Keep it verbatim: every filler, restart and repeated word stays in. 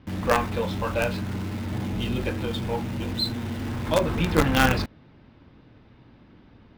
ground kills for that. You look at those smoke kills. Oh, the B twenty-nine is